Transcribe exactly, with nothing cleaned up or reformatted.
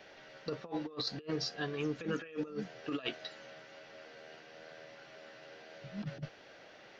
The fog was dense and impenetrable to light.